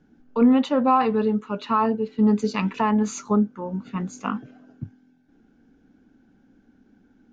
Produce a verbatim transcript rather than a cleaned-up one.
Unmittelbar über dem Portal befindet sich ein kleines Rundbogenfenster.